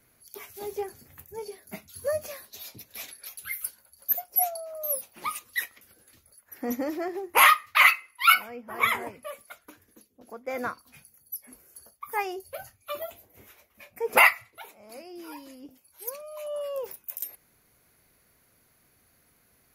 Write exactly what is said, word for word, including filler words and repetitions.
맞아, 맞아, 맞아.はいはいはい。怒ってんな。はい。かいちゃん。えい。